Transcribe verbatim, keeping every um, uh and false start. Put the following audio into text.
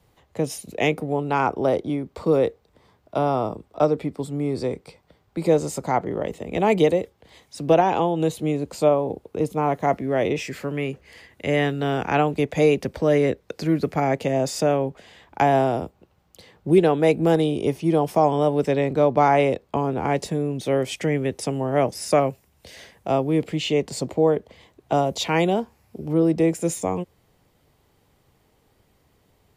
because Anchor will not let you put uh, other people's music because it's a copyright thing. And I get it. So, but I own this music, so it's not a copyright issue for me. And uh, I don't get paid to play it through the podcast. So uh, we don't make money if you don't fall in love with it and go buy it on iTunes or stream it somewhere else. So uh, we appreciate the support. Uh, China really digs this song.